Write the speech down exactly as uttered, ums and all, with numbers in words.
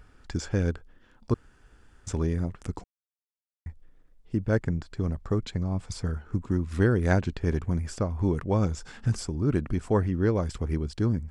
his head, looked easily out of the corner. He beckoned to an approaching officer who grew very agitated when he saw who it was and saluted before he realized what he was doing.